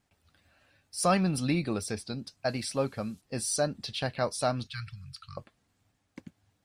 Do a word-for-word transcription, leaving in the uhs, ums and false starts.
Simon's legal assistant, Eddie Slocum, is sent to check out Sam's gentlemen's club.